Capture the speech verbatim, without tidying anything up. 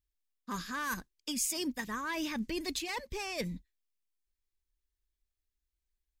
Aha! It seems that I have been the champion!